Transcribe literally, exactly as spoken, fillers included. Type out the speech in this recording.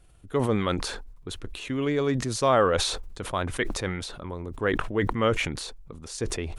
The government was peculiarly desirous to find victims among the great Whig merchants of the city.